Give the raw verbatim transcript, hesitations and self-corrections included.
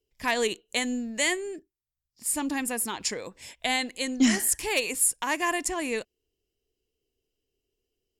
Kylie. And then sometimes that's not true. And in this case, I got to tell you,